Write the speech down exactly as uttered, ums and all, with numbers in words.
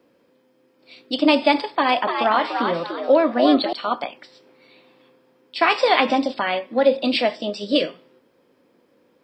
You can identify a broad field or range of topics. Try to identify what is interesting to you.